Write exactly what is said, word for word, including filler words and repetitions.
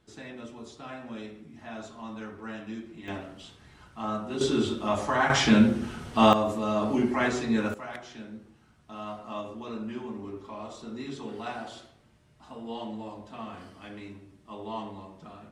The same as what Steinway has on their brand new pianos. Uh, this is a fraction of, uh, we're pricing it a fraction uh, of what a new one would cost, and these will last a long, long time. I mean, a long, long time.